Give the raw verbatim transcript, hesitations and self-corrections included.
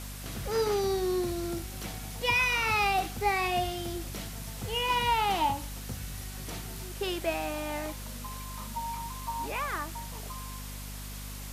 Mm, Daddy. Yeah. T-Bear. Yeah.